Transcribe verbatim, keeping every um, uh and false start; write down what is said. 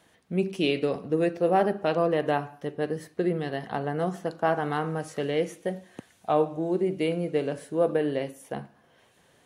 Mi chiedo dove trovare parole adatte per esprimere alla nostra cara Mamma Celeste auguri degni della sua bellezza.